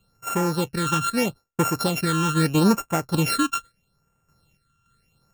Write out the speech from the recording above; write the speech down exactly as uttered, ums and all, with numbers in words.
Вы уже произошло, и сейчас нам нужно думать, как решить.